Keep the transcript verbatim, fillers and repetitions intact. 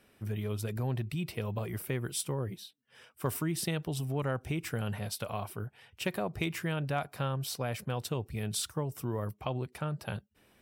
videos that go into detail about your favorite stories. For free samples of what our Patreon has to offer, check out patreon.com slash Mailtopia and scroll through our public content.